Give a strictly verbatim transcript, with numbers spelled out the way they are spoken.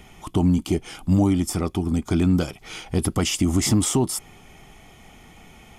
в томнике «Мой литературный календарь». Это почти восемьсот